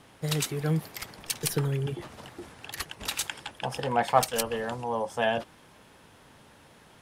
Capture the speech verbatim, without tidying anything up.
Yeah, dude, I'm... It's annoying me. I was hitting my shots earlier. I'm a little sad.